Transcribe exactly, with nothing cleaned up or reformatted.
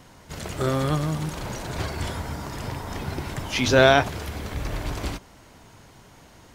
Uh, she's there.